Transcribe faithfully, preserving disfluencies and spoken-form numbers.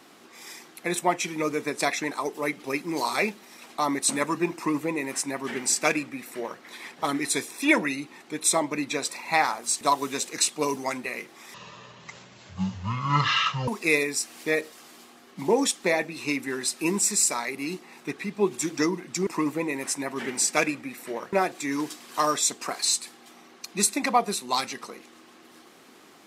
I just want you to know that that's actually an outright blatant lie. Um, it's never been proven, and it's never been studied before. Um, it's a theory that somebody just has. The dog will just explode one day. The issue is that most bad behaviors in society that people do, do, do proven, and it's never been studied before, not do, are suppressed. Just think about this logically.